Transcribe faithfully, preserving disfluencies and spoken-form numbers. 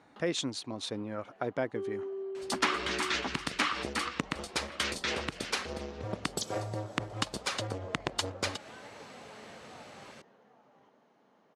Patience, Monseigneur, I beg of you.